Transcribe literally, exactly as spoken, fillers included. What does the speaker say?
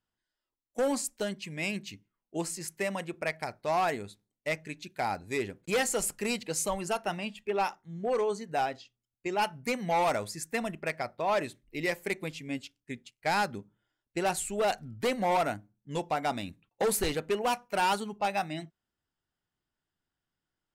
Constantemente, o sistema de precatórios é criticado. Veja, e essas críticas são exatamente pela morosidade, pela demora. O sistema de precatórios ele é frequentemente criticado pela sua demora no pagamento, ou seja, pelo atraso no pagamento.